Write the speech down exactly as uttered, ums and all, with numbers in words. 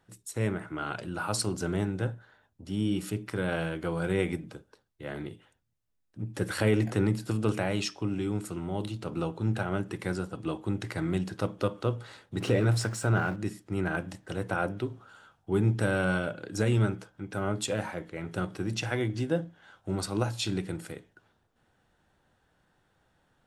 تتسامح مع اللي حصل زمان ده. دي فكرة جوهرية جدا يعني. انت تخيل انت ان انت تفضل تعيش كل يوم في الماضي، طب لو كنت عملت كذا، طب لو كنت كملت، طب طب طب بتلاقي نفسك سنة عدت، اتنين عدت، تلاتة عدوا، وانت زي ما انت انت ما عملتش اي حاجة. يعني انت ما ابتديتش حاجة جديدة وما صلحتش اللي كان فات.